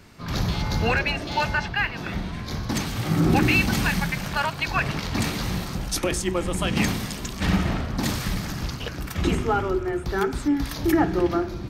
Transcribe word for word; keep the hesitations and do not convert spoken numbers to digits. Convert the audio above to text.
Уровень спор зашкаливает. Убей его, тварь, пока кислород не кончится. Спасибо за совет. Кислородная станция готова.